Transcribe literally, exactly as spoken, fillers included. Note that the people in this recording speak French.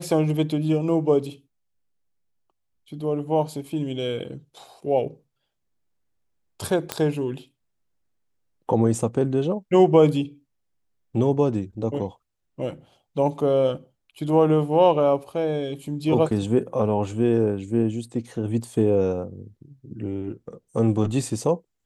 je vais te dire Nobody. Tu dois le voir, ce film, il est... pff, Waouh, très très joli. Comment il s'appelle déjà? Nobody. Nobody, Ouais, d'accord. ouais. Donc, euh, tu dois le voir et après, tu me diras. Ok, je vais alors je vais je vais juste écrire vite fait euh, le Unbody, c'est ça?